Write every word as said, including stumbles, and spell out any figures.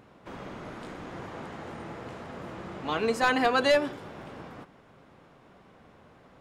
මන් නිසානේ හැමදේම.